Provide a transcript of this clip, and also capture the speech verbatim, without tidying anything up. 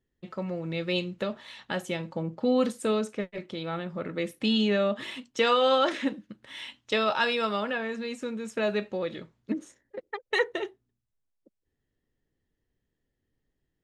como un evento, hacían concursos, que el que iba mejor vestido. Yo, yo, a mi mamá una vez me hizo un disfraz de pollo.